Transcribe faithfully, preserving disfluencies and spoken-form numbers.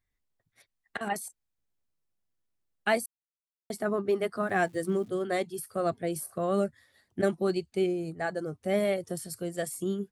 As, as estavam bem decoradas, mudou, né, de escola para escola, não pôde ter nada no teto, essas coisas assim.